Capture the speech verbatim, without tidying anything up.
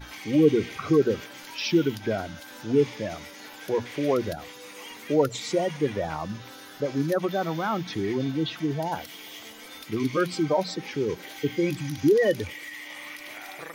would have, could have, should have done with them or for them, or said to them that we never got around to and wish we had. The reverse is also true. The things we did